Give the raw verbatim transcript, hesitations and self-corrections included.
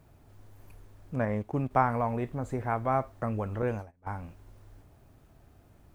ไหนคุณปางลองลิสต์มาสิครับว่ากังวลเรื่องอะไรบ้าง